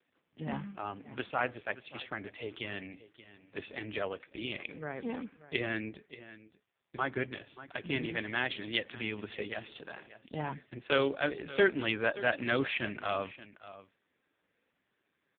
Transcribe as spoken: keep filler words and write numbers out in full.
Yeah. Um, besides the fact that she's trying to take in this angelic being. Right. Yeah. And and my goodness, I can't even imagine, and yet to be able to say yes to that. Yeah. And so uh, certainly that that notion of